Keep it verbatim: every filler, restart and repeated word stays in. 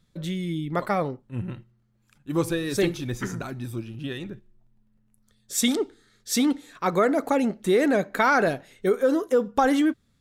de macarrão. Uhum. E você Sempre. sente necessidade disso hoje em dia ainda? Sim, sim. Agora na quarentena, cara, eu, eu, não, eu parei de me